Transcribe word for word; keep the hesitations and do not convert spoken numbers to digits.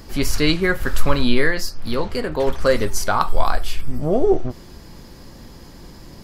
If you stay here for twenty years, you'll get a gold-plated stopwatch. Whoa.